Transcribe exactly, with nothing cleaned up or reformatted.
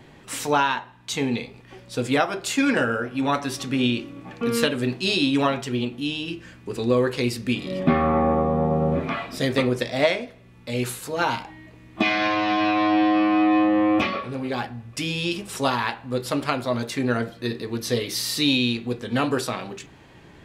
flat tuning. So if you have a tuner, you want this to be, instead of an E, you want it to be an E with a lowercase b. Same thing with the A, A flat. And then we got D flat, but sometimes on a tuner it, it would say C with the number sign, which